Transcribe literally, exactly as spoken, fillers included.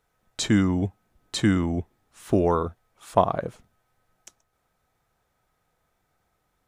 two, two, four, five.